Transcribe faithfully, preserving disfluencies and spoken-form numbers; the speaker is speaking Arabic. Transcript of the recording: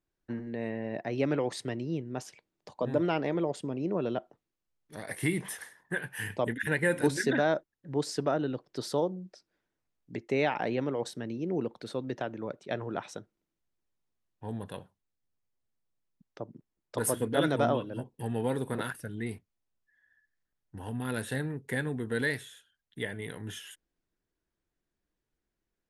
عن آه، ايام العثمانيين مثلا. مم. تقدمنا عن ايام العثمانيين ولا لا؟ اكيد. طب يبقى احنا كده بص اتقدمنا. بقى بص بقى للاقتصاد بتاع ايام العثمانيين والاقتصاد بتاع دلوقتي، انه الاحسن؟ هم طبعا. طب بس خد بالك، تقدمنا بقى هم ولا لا؟ هم برضو كانوا احسن ليه؟ ما هم علشان كانوا ببلاش، يعني مش